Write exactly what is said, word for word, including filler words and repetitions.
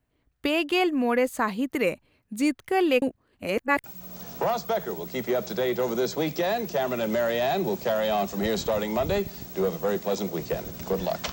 ᱯᱮᱜᱮᱞ ᱢᱚᱬᱮ ᱥᱟᱹᱦᱤᱛ ᱨᱮ ᱡᱤᱛᱠᱟᱹᱨ ᱞᱮᱠᱟ Ross Becker will keep you up to date over this weekend. Cameron and Marianne will carry on from here starting Monday. Do have a very pleasant weekend. Good luck.